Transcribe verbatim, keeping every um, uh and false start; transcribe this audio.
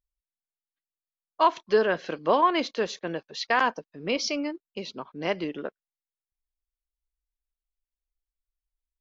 Oft der in ferbân is tusken de ferskate fermissingen is noch net dúdlik.